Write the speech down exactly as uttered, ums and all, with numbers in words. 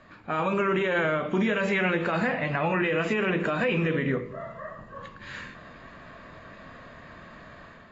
அவங்களுடைய புதிய ரசிகர்களுக்காக அவங்களுடைய ரசிகர்களுக்காக இந்த வீடியோ.